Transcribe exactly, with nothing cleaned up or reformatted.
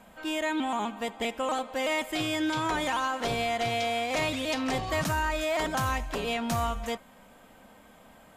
किरे मोहब्बत को पेसीनो आवे रे ये मितवाए लाके मोहब्बत